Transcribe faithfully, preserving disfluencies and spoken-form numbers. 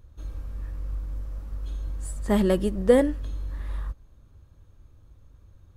سهلة جدا.